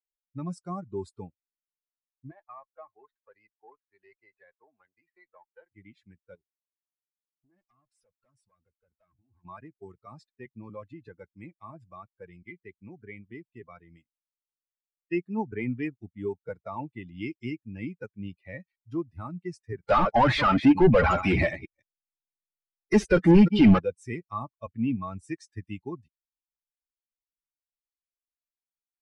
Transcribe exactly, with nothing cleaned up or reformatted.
नमस्कार दोस्तों, मैं आपका होस्ट फरीदकोट जिले के जैतो मंडी से डॉक्टर गिरीश मित्तल। मैं आप सबका स्वागत करता हूं हमारे पॉडकास्ट टेक्नोलॉजी जगत में। आज बात करेंगे टेक्नो ब्रेनवेव के बारे में। टेक्नो ब्रेनवेव उपयोगकर्ताओं के लिए एक नई तकनीक है जो ध्यान की स्थिरता और शांति को बढ़ाती है। इस तकनीक की मदद से आप अपनी मानसिक स्थिति को